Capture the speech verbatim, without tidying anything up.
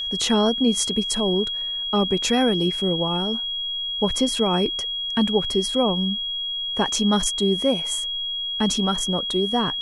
The child needs to be told, arbitrarily for a while, what is right and what is wrong, that he must do this and he must not do that.